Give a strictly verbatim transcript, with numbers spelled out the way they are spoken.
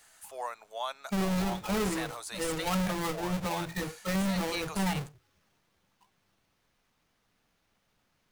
four and one, along with San Jose State at four and one. San Diego State